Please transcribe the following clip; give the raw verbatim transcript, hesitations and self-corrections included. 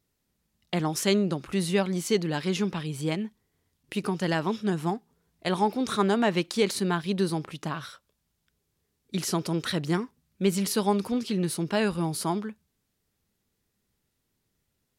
Elle enseigne dans plusieurs lycées de la région parisienne, puis quand elle a vingt-neuf ans, elle rencontre un homme avec qui elle se marie deux ans plus tard. Ils s'entendent très bien, mais ils se rendent compte qu'ils ne sont pas heureux ensemble.